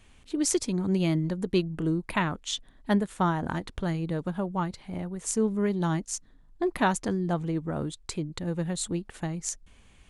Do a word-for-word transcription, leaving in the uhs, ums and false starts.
She was sitting on the end of the big blue couch, and the firelight played over her white hair with silvery lights and cast a lovely rose tint over her sweet face.